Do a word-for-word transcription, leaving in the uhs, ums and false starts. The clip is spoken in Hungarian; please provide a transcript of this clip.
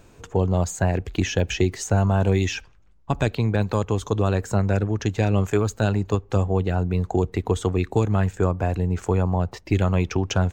volna a szerb kisebbség számára is. A Pekingben tartózkodó Alexander Vučić államfő azt állította, hogy Albin Kurti koszovói kormányfő a berlini folyamat tiranai csúcsán